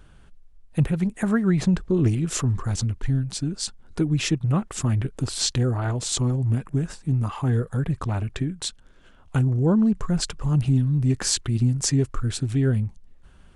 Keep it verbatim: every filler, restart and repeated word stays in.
and having every reason to believe, from present appearances, that we should not find it the sterile soil met with in the higher Arctic latitudes, I warmly pressed upon him the expediency of persevering.